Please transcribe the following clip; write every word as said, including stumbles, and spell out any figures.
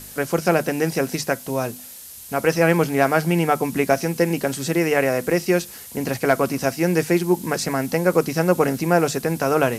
refuerza la tendencia alcista actual. No apreciaremos ni la más mínima complicación técnica en su serie diaria de precios, mientras que la cotización de Facebook se mantenga cotizando por encima de los setenta dólares.